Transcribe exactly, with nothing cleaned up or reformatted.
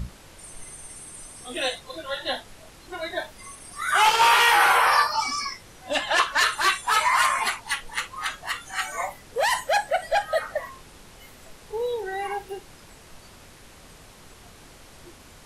Look at it. Look at it right there. Look at it right there.